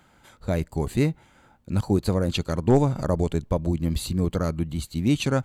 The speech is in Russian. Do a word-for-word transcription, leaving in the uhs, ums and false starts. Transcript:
High Coffee находится в Ранчо Кордова, работает по будням с семи утра до десяти вечера,